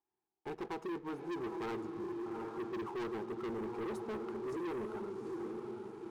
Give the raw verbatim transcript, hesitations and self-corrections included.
Это потребует сдвига в парадигме и перехода от экономики роста к зеленой экономике.